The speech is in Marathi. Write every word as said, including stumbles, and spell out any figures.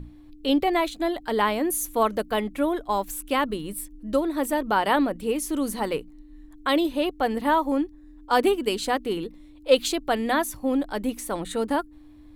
international alliance for the control of scabies दोन हजार बारा मध्ये सुरू झाले आणि हे पंधराहून अधिक देशातील एकशे पन्नास हून अधिक संशोधक